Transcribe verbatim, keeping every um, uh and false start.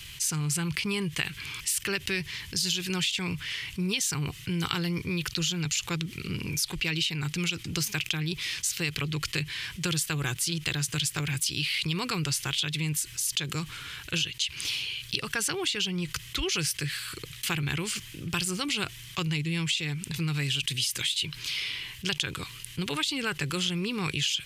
są zamknięte. Sklepy z żywnością nie są, no ale niektórzy na przykład skupiali się na tym, że dostarczali swoje produkty do restauracji i teraz do restauracji ich nie mogą dostarczać, więc z czego żyć? I okazało się, że niektórzy z tych farmerów bardzo dobrze odnajdują się w nowej rzeczywistości. Dlaczego? No bo właśnie dlatego, że mimo iż